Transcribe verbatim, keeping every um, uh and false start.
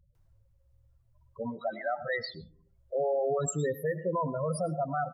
como calidad-precio. O en su defecto, no, mejor Santa Marta,